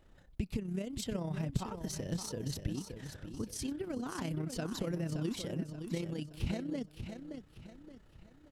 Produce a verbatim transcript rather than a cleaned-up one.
The conventional, the conventional hypothesis, hypothesis, so to speak, so to speak would seem to rely on some sort of evolution, namely, can the, can the, can the